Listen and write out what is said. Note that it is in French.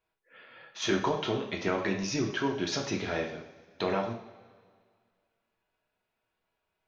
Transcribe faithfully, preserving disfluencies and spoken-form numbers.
Ce canton était organisé autour de Saint-Égrève dans l'arrondissement.